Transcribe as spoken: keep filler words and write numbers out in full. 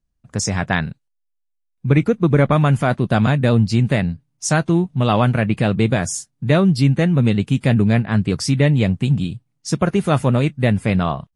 Kesehatan. Berikut beberapa manfaat utama daun jinten. satu. Melawan radikal bebas. Daun jinten memiliki kandungan antioksidan yang tinggi, seperti flavonoid dan fenol,